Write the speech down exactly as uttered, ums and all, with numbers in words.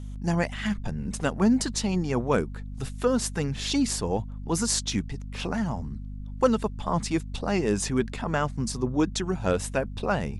Now it happened that when Titania woke, the first thing she saw was a stupid clown, one of a party of players who had come out into the wood to rehearse their play.